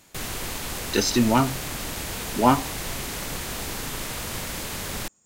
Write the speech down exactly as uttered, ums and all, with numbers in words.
Just in one, one.